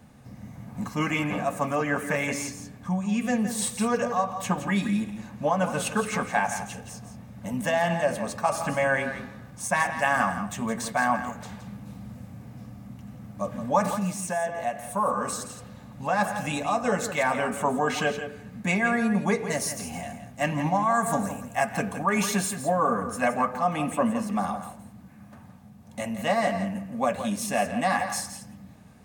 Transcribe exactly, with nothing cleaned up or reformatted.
including a familiar face who even stood up to read one of the scripture passages, and then, as was customary, sat down to expound it. But what he said at first left the others gathered for worship bearing witness to him and marveling at the gracious words that were coming from his mouth. And then what he said next